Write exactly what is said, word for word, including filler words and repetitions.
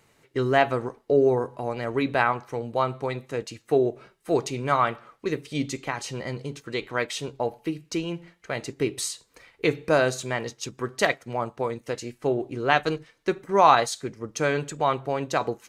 eleven or on a rebound from one point three four four nine with a view to catching an intraday correction of fifteen to twenty pips. If Burst managed to protect one point three four one one, the price could return to one point three